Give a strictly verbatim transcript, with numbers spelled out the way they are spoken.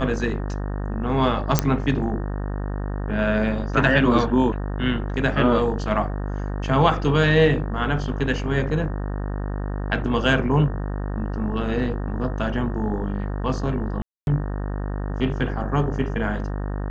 ولا زيت، ان هو اصلا فيه دهون. ف- كده صحيح، حلو قوي. مظبوط. امم كده حلو اه. قوي بصراحه. شوحته بقى ايه مع نفسه كده شويه كده لحد ما غير لون. قمت مغ- ايه مقطع جنبه بصل وطماطم وفلفل حراج وفلفل عادي.